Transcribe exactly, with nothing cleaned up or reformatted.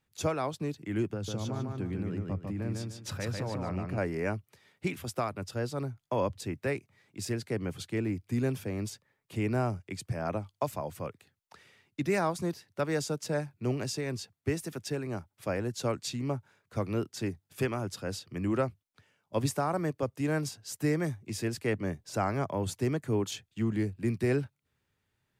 tolv afsnit i løbet af sommeren dykket ned i Bob Dylans tres år lange karriere. Helt fra starten af tresserne og op til i dag, i selskab med forskellige Dylan-fans, kendere, eksperter og fagfolk. I det her afsnit, der vil jeg så tage nogle af seriens bedste fortællinger fra alle tolv timer, kogt ned til femoghalvtreds minutter. Og vi starter med Bob Dylans stemme i selskab med sanger og stemmecoach Julie Lindell.